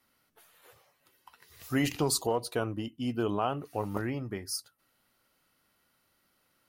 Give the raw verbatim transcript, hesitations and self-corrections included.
Regional squads can be either land or marine based.